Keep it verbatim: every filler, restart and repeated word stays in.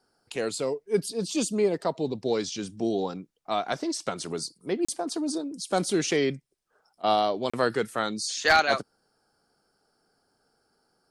care. So it's it's just me and a couple of the boys just Bool, and uh, I think Spencer was maybe Spencer was in Spencer Shade, uh, one of our good friends. Shout out.